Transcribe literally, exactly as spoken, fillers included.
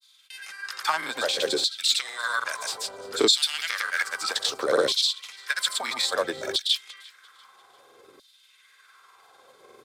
Time is precious. So are our best. So time with our best is extra precious. That's why we started message.